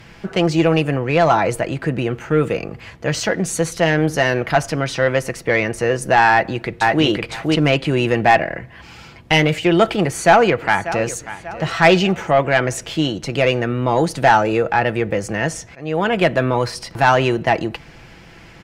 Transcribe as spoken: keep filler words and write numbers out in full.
things you don't even realize that you could be improving. There's certain systems and customer service experiences that you could tweak, you could tweak to make you even better. And if you're looking to sell your practice, sell your practice, the hygiene program is key to getting the most value out of your business. And you want to get the most value that you can.